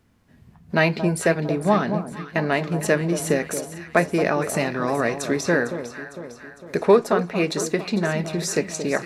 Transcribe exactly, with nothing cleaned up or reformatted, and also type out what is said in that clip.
nineteen seventy-one and nineteen seventy-six by Thea Alexander, all rights reserved. The quotes on pages fifty-nine through sixty are